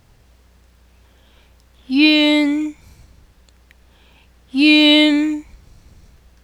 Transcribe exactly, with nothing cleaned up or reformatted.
晕晕